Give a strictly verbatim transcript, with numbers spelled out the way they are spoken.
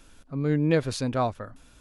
A munificent offer.